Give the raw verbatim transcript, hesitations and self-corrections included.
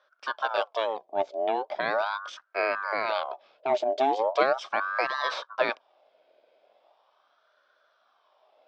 to connect in with new colleagues online using do's and don'ts from videos.